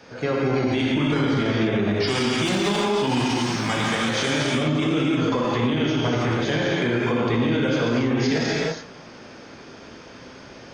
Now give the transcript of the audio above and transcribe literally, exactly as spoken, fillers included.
¿Qué ocurre? Disculpe, presidente. Yo entiendo sus manifestaciones, no entiendo el contenido de sus manifestaciones, pero el contenido de las audiencias